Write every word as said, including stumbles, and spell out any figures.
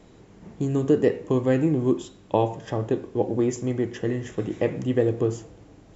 he noted that providing the routes of sheltered walkways may be a challenge for the app developers